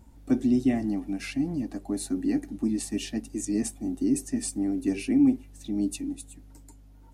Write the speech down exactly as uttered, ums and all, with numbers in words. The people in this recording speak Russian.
Под влиянием внушения такой субъект будет совершать известные действия с неудержимой стремительностью.